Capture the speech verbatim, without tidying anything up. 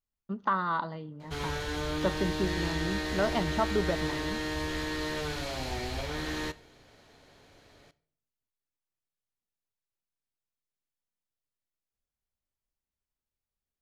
น้ำตาอะไรอย่างเงี้ยค่ะจะเป็นฟิลนั้นแล้วแอมชอบดูแบบไหน